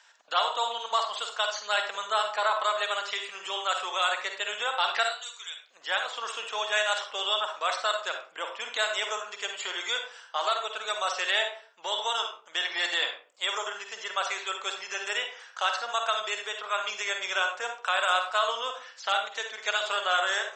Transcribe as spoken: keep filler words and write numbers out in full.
Давут Оглунун басмасөз катчысынын айтымында Анкара проблеманын чечүүнүн жолун ачууга аракеттенүүдө. Анкаранын өкүлү жаңы сунуштун чоо жайын ачыктоодон баш тартты. Бирок Түркиянын Евробирликке мүчөлүгү алар көтөргөн маселе болгонун белгиледи. Евробирликтин жыйырма сегиз өлкөсү лидерлери качкын макамы берилбей турган миңдеген мигрантты кайра артка алууну саммитте Түркиядан суранары